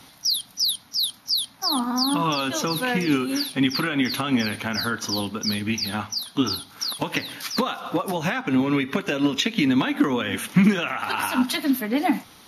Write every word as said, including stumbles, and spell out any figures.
Aww, oh, it's so buddy. Cute. And you put it on your tongue and it kind of hurts a little bit maybe, yeah. Ugh. Okay, but what will happen when we put that little chickie in the microwave? Cook some chicken for dinner.